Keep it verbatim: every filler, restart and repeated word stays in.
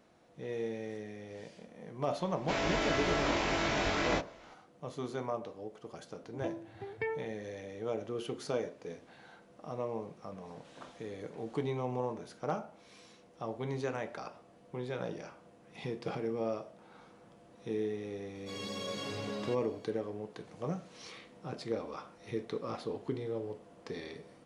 えー、まあそんなもっとめっちゃ出てくるんですけど、まあ、数千万とか億とかしたってね、えー、いわゆる動植災害ってあのあの、えー、お国のものですから、あお国じゃないかお国じゃないやえっ、ー、とあれは、えー、とあるお寺が持ってるのかな、あ違うわえっ、ー、とあそうお国が持って